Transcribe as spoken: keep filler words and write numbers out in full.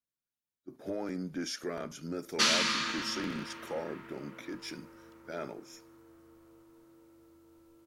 The poem describes mythological scenes carved on kitchen panels.